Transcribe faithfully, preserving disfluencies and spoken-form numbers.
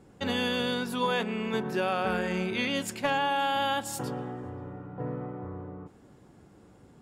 When the die is cast,